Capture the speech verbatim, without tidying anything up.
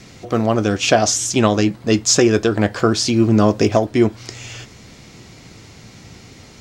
open one of their chests, you know, they, they'd say that they're going to curse you even though they help you.